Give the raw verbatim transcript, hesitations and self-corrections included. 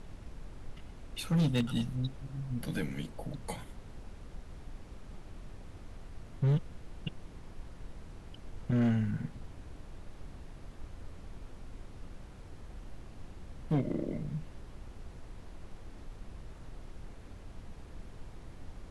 一人でインドでも行こうか。んうん。おお。